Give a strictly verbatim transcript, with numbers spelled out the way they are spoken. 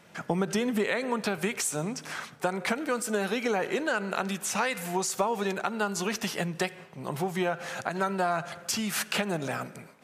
und mit denen wir eng unterwegs sind, dann können wir uns in der Regel erinnern an die Zeit, wo es war, wo wir den anderen so richtig entdeckten und wo wir einander tief kennenlernten.